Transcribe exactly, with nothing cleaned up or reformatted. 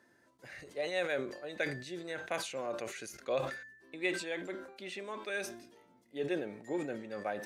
Ja nie wiem, oni tak dziwnie patrzą na to wszystko i wiecie, jakby Kishimoto jest jedynym, głównym winowajcą